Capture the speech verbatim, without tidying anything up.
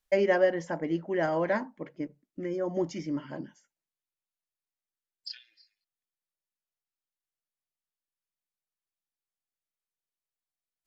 a ir a ver esa película ahora porque me dio muchísimas ganas.